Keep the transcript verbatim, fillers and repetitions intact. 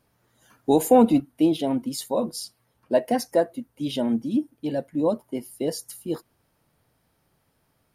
Au fond du Teijandisfoss, la cascade du Teijandi est la plus haute de Vestfirði.